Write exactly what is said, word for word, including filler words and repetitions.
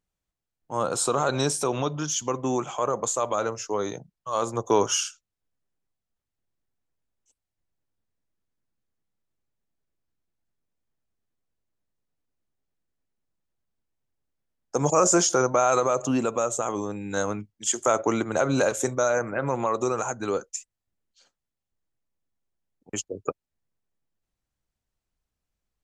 الصراحة انيستا ومودريتش برضو الحوار هيبقى صعب عليهم شوية، عايز نقاش. طب ما خلاص قشطة بقى، على بقى طويلة بقى يا صاحبي، ون- ونشوفها كل من قبل ألفين بقى، من أيام مارادونا لحد دلوقتي. قشطة.